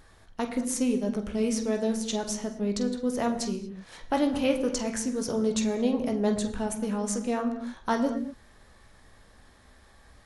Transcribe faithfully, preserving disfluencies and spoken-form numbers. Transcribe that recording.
I could see that the place where those chaps had waited was empty, but in case the taxi was only turning and meant to pass the house again, I lit